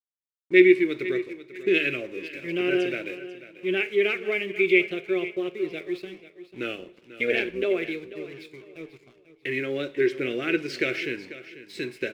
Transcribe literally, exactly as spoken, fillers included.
Maybe if you went to Brooklyn and all those guys. You're not that's a, about it. You're not you're not running P J Tucker off floppy. Is that what you're saying? No, no. He would have no idea what to do with his feet. That would be fun. And you know what? There's been a lot of discussion since that